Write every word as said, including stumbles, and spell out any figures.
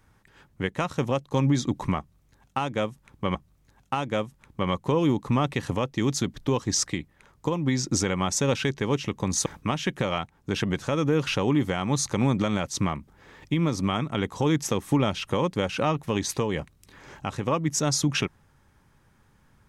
וכך חברת קונביז הוקמה. אגב, במ... אגב, במקור היא הוקמה כחברת ייעוץ ופיתוח עסקי. קונביז זה למעשה ראשי תיבות של קונסול. מה שקרה זה שבתחילת הדרך שאולי ועמוס קנו נדל"ן לעצמם. עם הזמן, הלקוחות הצטרפו להשקעות והשאר כבר היסטוריה. החברה ביצעה סוג של